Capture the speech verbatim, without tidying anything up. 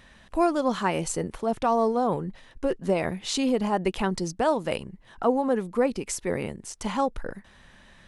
Poor little Hyacinth, left all alone, but there she had had the Countess Belvane, a woman of great experience, to help her.